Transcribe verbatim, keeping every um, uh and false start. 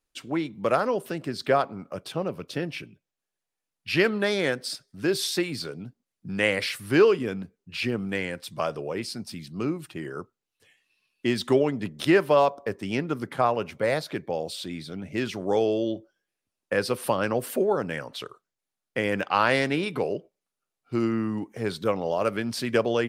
week, but I don't think has gotten a ton of attention. Jim Nantz this season, Nashvilleian Jim Nantz, by the way, since he's moved here, is going to give up at the end of the college basketball season his role as a Final Four announcer. And Ian Eagle, who has done a lot of N C double A